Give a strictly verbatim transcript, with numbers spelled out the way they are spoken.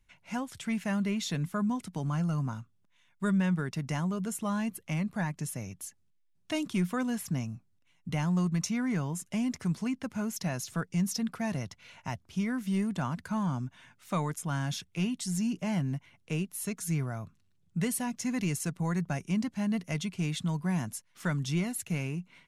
HealthTree Foundation for Multiple Myeloma. Remember to download the slides and practice aids. Thank you for listening. Download materials and complete the post-test for instant credit at peerview.com forward slash HZN eight sixty. This activity is supported by independent educational grants from G S K,